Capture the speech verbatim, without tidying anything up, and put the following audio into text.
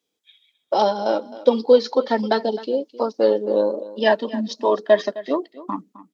अ, तुमको इसको ठंडा करके और फिर या तो तुम स्टोर कर सकते हो। हाँ, हाँ।